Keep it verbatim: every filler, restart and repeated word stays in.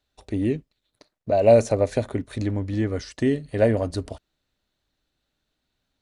pour payer, bah là, ça va faire que le prix de l'immobilier va chuter et là, il y aura des opportunités.